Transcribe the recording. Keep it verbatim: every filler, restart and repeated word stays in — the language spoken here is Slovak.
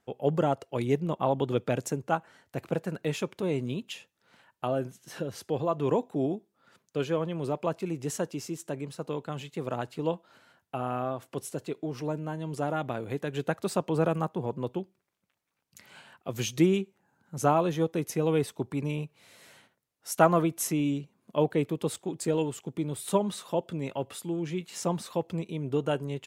obrat o jedno alebo dve percentá, tak pre ten e-shop to je nič, ale z pohľadu roku, to, že oni mu zaplatili desaťtisíc, tak im sa to okamžite vrátilo a v podstate už len na ňom zarábajú. Hej, takže takto sa pozerať na tú hodnotu. Vždy záleží od tej cieľovej skupiny stanoviť si, OK, túto sku- cieľovú skupinu som schopný obslúžiť, som schopný im dodať niečo